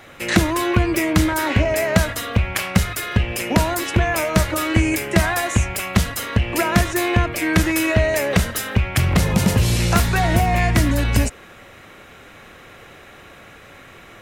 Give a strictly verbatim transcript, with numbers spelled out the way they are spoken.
Cool wind in my hair, warm smell of colitas rising up through the air. Up ahead in the distance.